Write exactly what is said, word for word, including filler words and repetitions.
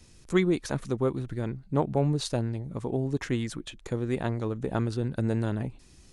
Three weeks after the work was begun, not one was standing of all the trees which had covered the angle of the Amazon and the Nanay.